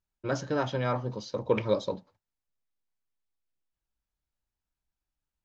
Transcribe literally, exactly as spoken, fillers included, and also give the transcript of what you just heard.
مثلا كده عشان يعرفوا يكسروا كل حاجة قصادها.